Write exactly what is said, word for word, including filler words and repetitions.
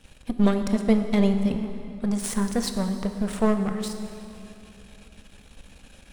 It might have been anything, but it satisfied the performers.